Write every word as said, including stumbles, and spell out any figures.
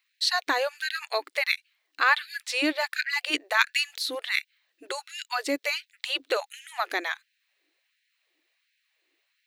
ᱵᱚᱨᱥᱟ ᱛᱟᱭᱚᱢ ᱫᱟᱨᱟᱢ ᱚᱠᱛᱮ ᱨᱮ ᱟᱨᱦᱚᱸ ᱡᱤᱭᱟᱹᱲ ᱨᱟᱠᱟᱵ ᱞᱟᱹᱜᱤᱫ ᱫᱟᱜ ᱫᱤᱱ ᱥᱩᱨ ᱨᱮ ᱰᱩᱵᱟᱹ ᱚᱡᱮᱛᱮ ᱰᱷᱤᱯ ᱫᱚ ᱩᱱᱩᱢ ᱟᱠᱟᱱᱟ ᱾